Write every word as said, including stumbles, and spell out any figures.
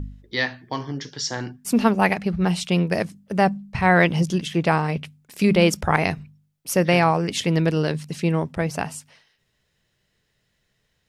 Yeah, one hundred percent. Sometimes I get people messaging that if their parent has literally died a few days prior, so they are literally in the middle of the funeral process.